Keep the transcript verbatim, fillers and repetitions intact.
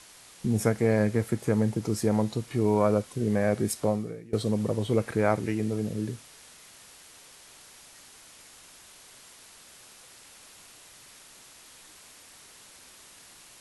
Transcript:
Mi sa che, che effettivamente tu sia molto più adatto di me a rispondere. Io sono bravo solo a crearli gli indovinelli.